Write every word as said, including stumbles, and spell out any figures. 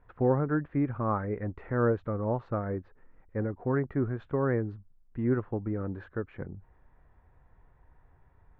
four hundred feet high and terraced on all sides, and according to historians, beautiful beyond description.